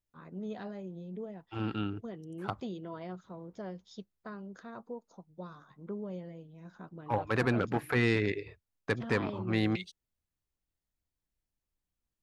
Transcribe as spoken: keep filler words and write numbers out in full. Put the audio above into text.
มีอะไรอย่างนี้ด้วยอ่ะอืมอืมเหมือนครับตีน้อยอะเขาจะคิดตังค่าพวกของหวานด้วยอะไรอย่างเงี้ยค่ะเหมือนแบบอ๋อไม่ได้เป็นถ้าเราสั่งแบบบุฟเฟ่ต์เต็มใช่เต็มมีมี